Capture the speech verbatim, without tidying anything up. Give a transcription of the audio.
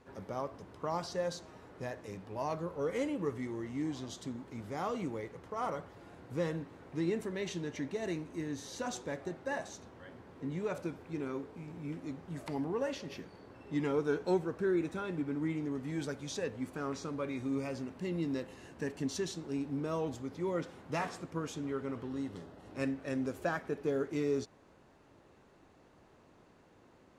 about the process that a blogger or any reviewer uses to evaluate a product, then the information that you're getting is suspect at best. Right. And you have to, you know, you, you form a relationship. You know, that over a period of time, you've been reading the reviews, like you said, you found somebody who has an opinion that, that consistently melds with yours. That's the person you're going to believe in. And, and the fact that there is